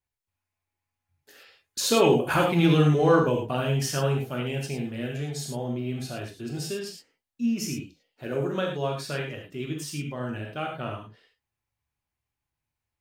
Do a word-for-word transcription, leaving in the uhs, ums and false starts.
So, how can you learn more about buying, selling, financing, and managing small and medium sized businesses? Easy. Head over to my blog site at david c barnett dot com.